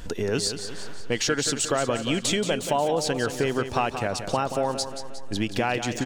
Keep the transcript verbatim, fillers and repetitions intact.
is. Make sure to subscribe on YouTube and follow us on your favorite podcast platforms as we guide you through